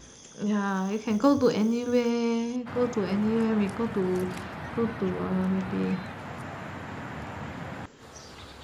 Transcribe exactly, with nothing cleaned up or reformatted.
ya you can go to anywhere go to anywhere we go to go to uh maybe